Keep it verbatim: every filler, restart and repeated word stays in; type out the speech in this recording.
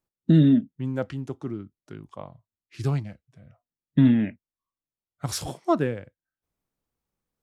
うん、みんなピンとくるというか、ひどいねみたいな。うん。なんかそこまで